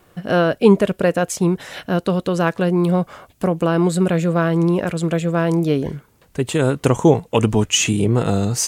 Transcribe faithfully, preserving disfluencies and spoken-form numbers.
interpretacím tohoto základního problému zmražování a rozmražování dějin. Teď trochu odbočím.